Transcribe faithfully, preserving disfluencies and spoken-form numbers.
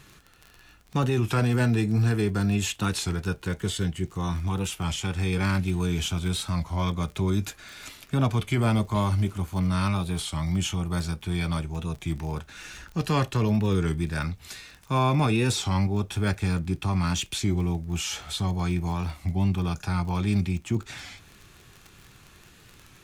Ma délutáni vendégünk nevében is nagy szeretettel köszöntjük a Marosvásárhelyi Rádió és az Összhang hallgatóit. Jó napot kívánok, a mikrofonnál az Összhang műsorvezetője, Nagybodó Tibor. A tartalomból röviden. A mai Összhangot Vekerdi Tamás pszichológus szavaival, gondolatával indítjuk.